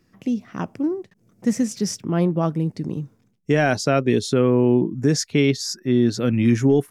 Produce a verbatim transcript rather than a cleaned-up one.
happened? This is just mind-boggling to me. Yeah, Sadia. So this case is unusual